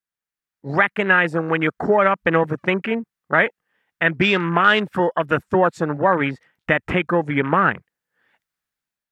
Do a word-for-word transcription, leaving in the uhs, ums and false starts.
recognizing when you're caught up in overthinking, right? And being mindful of the thoughts and worries that take over your mind.